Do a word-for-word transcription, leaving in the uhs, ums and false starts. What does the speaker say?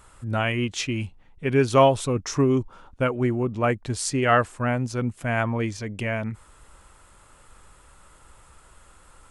Naichi, it is also true that we would like to see our friends and families again.